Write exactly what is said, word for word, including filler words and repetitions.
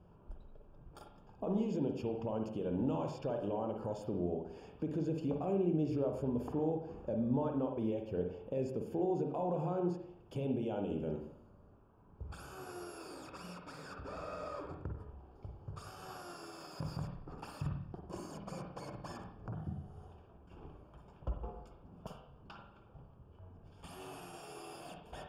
I'm using a chalk line to get a nice straight line across the wall, because if you only measure up from the floor, it might not be accurate, as the floors in older homes can be uneven.